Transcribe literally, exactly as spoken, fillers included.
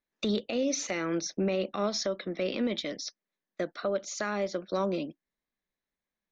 The A sounds may also convey images, the poet's sighs of longing.